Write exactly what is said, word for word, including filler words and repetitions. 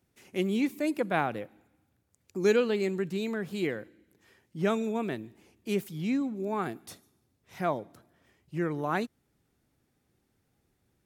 And you think about it, literally in Redeemer here, young woman, if you want help, your life